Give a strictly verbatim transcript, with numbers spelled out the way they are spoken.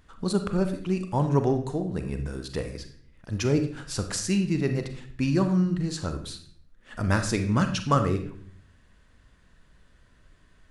was a perfectly honourable calling in those days, and Drake succeeded in it beyond his hopes, amassing much money